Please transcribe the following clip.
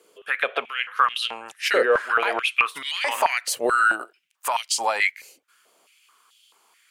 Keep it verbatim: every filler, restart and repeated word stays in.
pick up the breadcrumbs and sure. figure out where I, they were supposed to be. My thoughts were thoughts like,